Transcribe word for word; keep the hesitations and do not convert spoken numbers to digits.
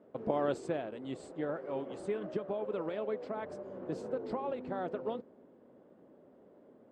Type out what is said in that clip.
Barra said, and you you're, oh, you see them jump over the railway tracks. This is the trolley car that runs.